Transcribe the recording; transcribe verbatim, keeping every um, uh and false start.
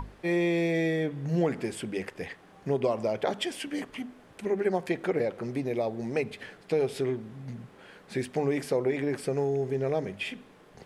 E multe subiecte, nu doar de acest. Acest subiect e problema fiecăruia. Când vine la un meci, stă eu să-l, să-i spun lui X sau lui Y să nu vină la meci. Și